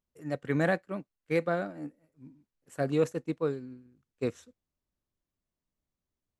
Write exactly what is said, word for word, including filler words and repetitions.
En la primera creo que va, eh, mm, salió este tipo, el que es